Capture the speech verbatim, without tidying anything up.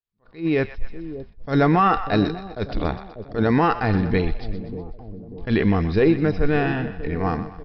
بقية علماء الأترة علماء أهل البيت، الإمام زيد مثلا، الإمام